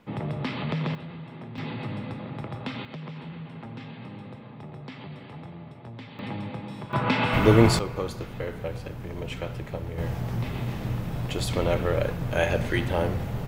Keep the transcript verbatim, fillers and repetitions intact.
Living so close to Fairfax, I pretty much got to come here just whenever I, I had free time.